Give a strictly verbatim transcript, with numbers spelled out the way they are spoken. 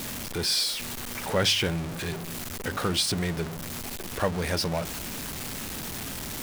this question, it occurs to me that it probably has a lot